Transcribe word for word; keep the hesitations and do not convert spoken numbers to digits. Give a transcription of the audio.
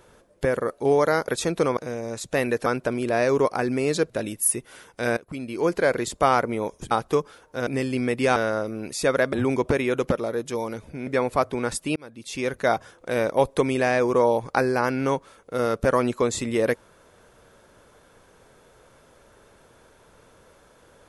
Per ora Trecentonova eh, spende novantamila euro al mese vitalizi, eh, quindi oltre al risparmio dato eh, nell'immediato eh, si avrebbe il lungo periodo per la regione. Abbiamo fatto una stima di circa eh, ottomila euro all'anno eh, per ogni consigliere.